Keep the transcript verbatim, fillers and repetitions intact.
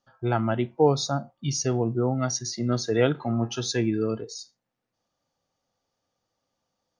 la mariposa y se volvió un asesino serial con muchos seguidores.